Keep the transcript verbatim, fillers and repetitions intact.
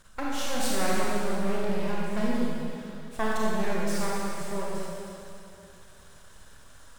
I'm sure, sir, I don't know where they have offended. Fountain Mary, South the fourth.